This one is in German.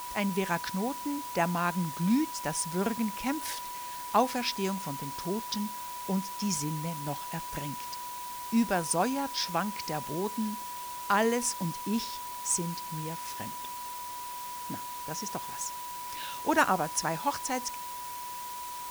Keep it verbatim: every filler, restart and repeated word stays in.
ein wirrer Knoten, der Magen glüht, das Würgen kämpft, Auferstehung von den Toten und die Sinne noch ertränkt. Übersäuert schwankt der Boden, alles und ich sind mir fremd. Na, das ist doch was. Oder aber zwei Hochzeits